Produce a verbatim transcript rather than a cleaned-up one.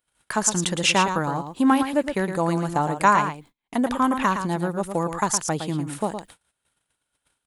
Accustomed to the chaparral, he might have appeared going without a guide, and upon a path never before pressed by human foot.